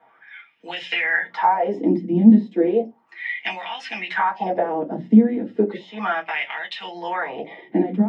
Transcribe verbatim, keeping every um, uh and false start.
with their ties into the industry. And we're also going to be talking about A Theory of Fukushima by Arto Lori. And I dropped